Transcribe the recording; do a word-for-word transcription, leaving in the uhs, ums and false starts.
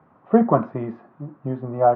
frequencies using the